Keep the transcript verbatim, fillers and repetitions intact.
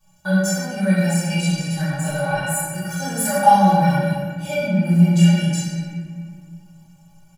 Until your investigation determines otherwise, the clues are all around you, hidden within trees.